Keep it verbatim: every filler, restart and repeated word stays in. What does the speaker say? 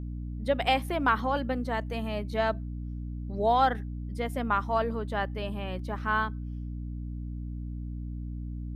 जब ऐसे माहौल बन जाते हैं, जब वॉर जैसे माहौल हो जाते हैं, जहाँ